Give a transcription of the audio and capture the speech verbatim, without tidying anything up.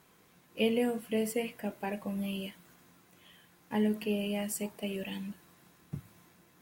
Él le ofrece escapar con ella, a lo que ella acepta llorando.